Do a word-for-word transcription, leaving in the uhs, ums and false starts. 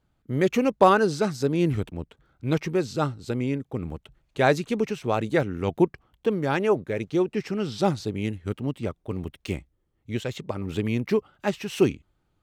مےٚ چھُنہٕ پانہٕ زانٛہہ زٔمیٖن ہیوٚتمُت نہ چھُ مےٚ زانٛہہ زٔمیٖن کُنمُت کیازِ بہٕ چھُس واریاہ لۄکُٹ تہٕ میانٮ۪و گرِکٮ۪و تہِ چھُنہٕ زانٛہہ زٔمیٖن ہیوٚتمُت یا کُنمُت کینٛہہ یُس اسہِ پنُن زٔمیٖن چھُ اسہِ چھُ سُے